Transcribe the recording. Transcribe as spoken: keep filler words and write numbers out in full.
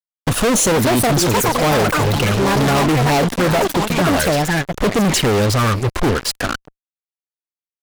A full set of utensils required for the game will now be had for about fifty dollars. Put the materials on the poor Scott.